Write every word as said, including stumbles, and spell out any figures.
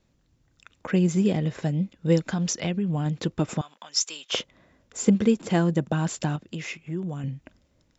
Crazy Elephant welcomes everyone to perform on stage. Simply tell the bar staff if you want.